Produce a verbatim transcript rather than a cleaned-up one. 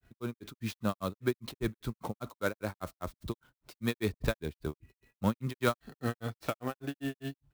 می‌کنیم بهتون پیشنهاد بدیم که بهتون کمک کنه برای هفت هفت تیم بهتر داشته باشید. ما اینجا تملی